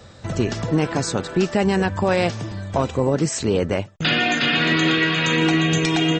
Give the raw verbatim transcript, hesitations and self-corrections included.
Neka su od pitanja na koje odgovori slijede.